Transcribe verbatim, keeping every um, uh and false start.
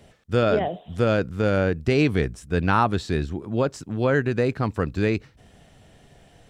The yes. the the Davids, the novices. What's where do they come from? Do they